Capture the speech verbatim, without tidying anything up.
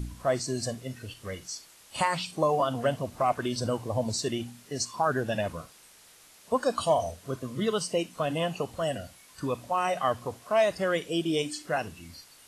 prices and interest rates. Cash flow on rental properties in Oklahoma City is harder than ever. Book a call with the Real Estate Financial Planner to apply our proprietary eighty-eight strategies